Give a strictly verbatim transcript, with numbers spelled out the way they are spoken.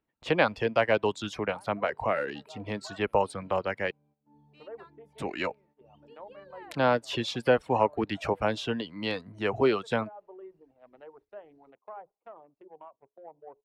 前两天大概都支出两三百块而已，今天直接暴增到大概左右。那其实在富豪谷底求翻身里面也会有这样